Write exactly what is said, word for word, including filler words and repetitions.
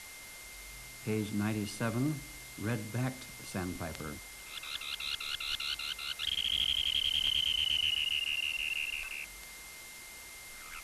Page ninety-seven, red-backed sandpiper.